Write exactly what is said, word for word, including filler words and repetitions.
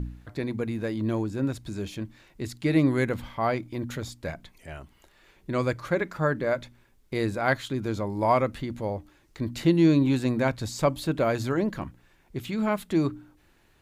Anybody that you know is in this position, is getting rid of high interest debt. Yeah. You know, the credit card debt is actually, there's a lot of people continuing using that to subsidize their income. If you have to